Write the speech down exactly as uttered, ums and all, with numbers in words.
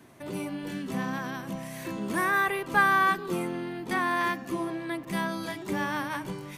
Naro'y panghinda kung nagkalaga